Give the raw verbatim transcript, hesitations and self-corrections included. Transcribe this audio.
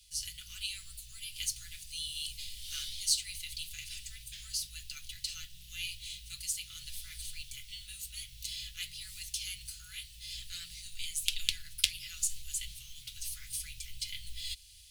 an audio recording as part of the um, History fifty-five hundred course with Doctor Todd Moy, focusing on the Frag-Free Denton movement. I'm here with Ken Curran, um, who is the owner of Greenhouse and was involved with Frag-Free Denton.